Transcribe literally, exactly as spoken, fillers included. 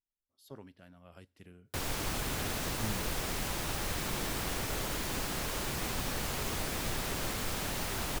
ソロみたいなのが入ってる。